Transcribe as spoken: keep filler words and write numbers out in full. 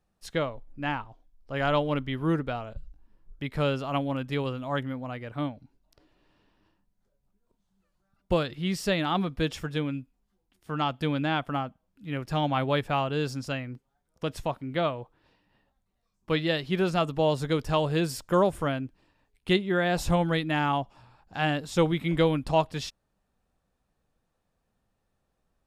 let's go now. Like, I don't want to be rude about it because I don't want to deal with an argument when I get home. But he's saying I'm a bitch for doing, for not doing that, for not, you know, telling my wife how it is and saying, let's fucking go. But yet he doesn't have the balls to go tell his girlfriend, get your ass home right now, uh, so we can go and talk to sh